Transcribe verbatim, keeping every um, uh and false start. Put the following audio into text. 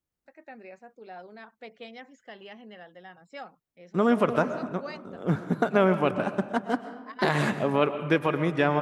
que tendrías a tu lado una pequeña Fiscalía General de la Nación. Eso No me importa. No, no me importa. Ah, por- de por mí llama.